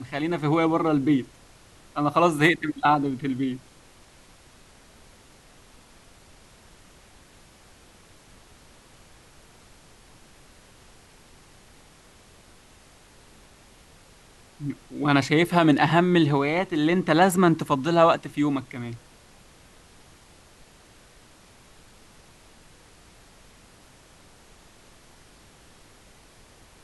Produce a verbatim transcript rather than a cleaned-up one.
خلينا في هوايه بره البيت. انا خلاص زهقت من القعده في البيت. وانا شايفها من اهم الهوايات اللي انت لازما تفضلها وقت في يومك كمان.